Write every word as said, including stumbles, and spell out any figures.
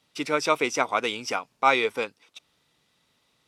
汽车消费下滑的影响，八月份